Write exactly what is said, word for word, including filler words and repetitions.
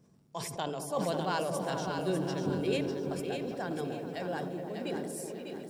Aztán a szabad választáson döntsön a nép, aztán utána majd meglátjuk, hogy mi lesz.